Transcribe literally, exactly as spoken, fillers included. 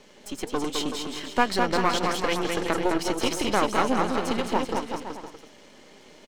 Хотите получить. Также на домашних страницах торговых сетей всегда указан автотелефон.